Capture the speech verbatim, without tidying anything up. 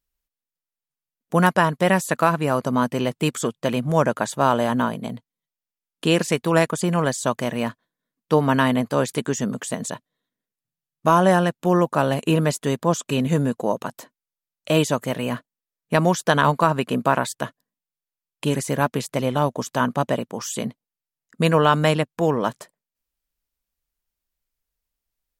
Punapään perässä kahviautomaatille tipsutteli muodokas vaalea nainen. Kirsi, tuleeko sinulle sokeria? Tumma nainen toisti kysymyksensä. Vaalealle pullukalle ilmestyi poskiin hymykuopat. Ei sokeria. Ja mustana on kahvikin parasta. Kirsi rapisteli laukustaan paperipussin. Minulla on meille pullat.